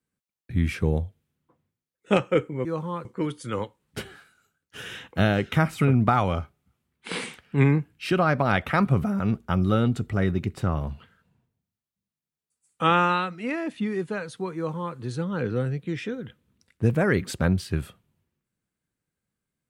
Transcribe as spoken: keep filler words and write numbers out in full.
Are you sure? No, your heart, of course not. uh, Catherine Bauer. Mm. Should I buy a camper van and learn to play the guitar? Um, yeah, if you if that's what your heart desires, I think you should. They're very expensive.